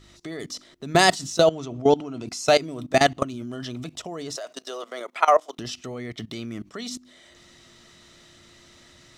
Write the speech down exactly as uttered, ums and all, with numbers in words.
spirits. The match itself was a whirlwind of excitement, with Bad Bunny emerging victorious after delivering a powerful destroyer to Damian Priest.